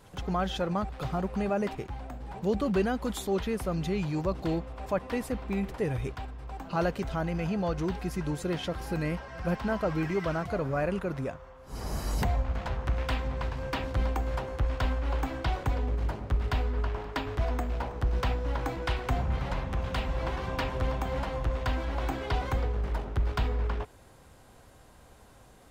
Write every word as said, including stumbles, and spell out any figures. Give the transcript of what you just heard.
कुमार शर्मा कहां रुकने वाले थे। वो तो बिना कुछ सोचे समझे युवक को फट्टे से पीटते रहे। हालांकि थाने में ही मौजूद किसी दूसरे शख्स ने घटना का वीडियो बनाकर वायरल कर दिया।